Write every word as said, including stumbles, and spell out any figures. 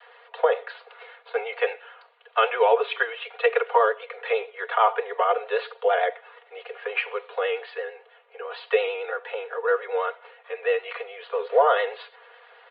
planks. So then you can undo all the screws, you can take it apart, you can paint your top and your bottom disc black, and you can finish your wood planks in, you know, a stain or paint or whatever you want, and then you can use those lines